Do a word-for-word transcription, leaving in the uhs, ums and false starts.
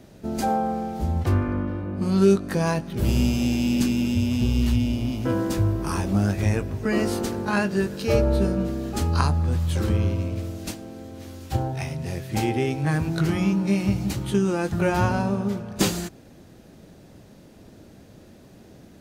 Look at me, I'm a helpless adult kitten up a tree, and I feeling I'm clinging to a crowd.